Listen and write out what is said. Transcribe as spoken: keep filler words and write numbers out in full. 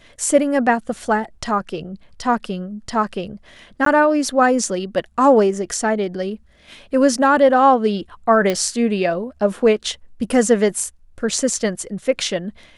sitting about the flat, talking, talking, talking, not always wisely, but always excitedly. It was not at all the artist studio, of which, because of its persistence in fiction,